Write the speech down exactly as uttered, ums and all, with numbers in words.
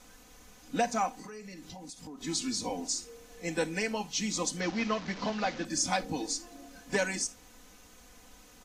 Let our praying in tongues produce results. In the name of Jesus, may we not become like the disciples. There is